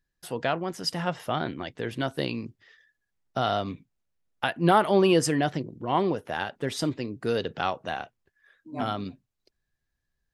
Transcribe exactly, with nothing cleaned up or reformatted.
God wants us to have fun. Like there's nothing, um, I, not only is there nothing wrong with that, there's something good about that. Yeah. Um,